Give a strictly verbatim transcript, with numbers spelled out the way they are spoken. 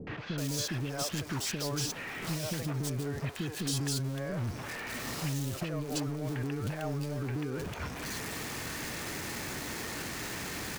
Same message out, since we started. And I think we've been very consistent in doing that. And you tell them what we want to do and how we want to do it.